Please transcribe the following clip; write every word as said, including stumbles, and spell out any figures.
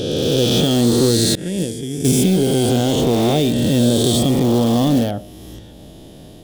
shine where the screen is. You can see that there's an actual light and that there's something going on there.